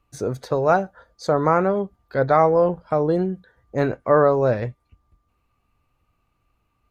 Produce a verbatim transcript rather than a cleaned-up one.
of Talat, Sarmano, Godalo, Halin, and Aurele.